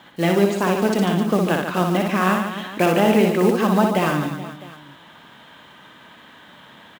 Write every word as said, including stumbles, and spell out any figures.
และเว็บไซต์พจนานุกรม .com นะคะเราได้เรียนรู้คำว่าดัง